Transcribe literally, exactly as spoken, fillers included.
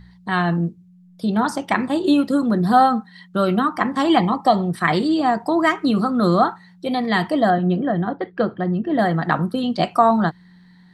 à, thì nó sẽ cảm thấy yêu thương mình hơn, rồi nó cảm thấy là nó cần phải à, cố gắng nhiều hơn nữa. Cho nên là cái lời những lời nói tích cực là những cái lời mà động viên trẻ con là